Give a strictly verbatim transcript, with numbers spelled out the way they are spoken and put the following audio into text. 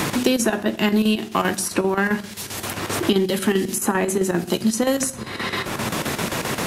Pick these up at any art store in different sizes and thicknesses.